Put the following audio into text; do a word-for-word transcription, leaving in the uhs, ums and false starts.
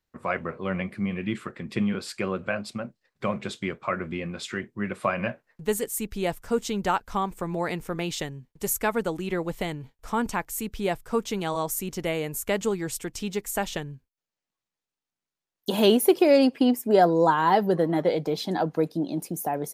vibrant learning community for continuous skill advancement. Don't just be a part of the industry, redefine it. Visit c p f coaching dot com for more information. Discover the leader within. Contact C P F Coaching L L C today and schedule your strategic session. Hey, security peeps, we are live with another edition of Breaking Into Cybersecurity